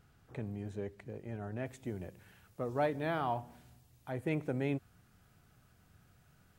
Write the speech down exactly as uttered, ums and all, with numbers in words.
music in our next unit. But right now, I think the main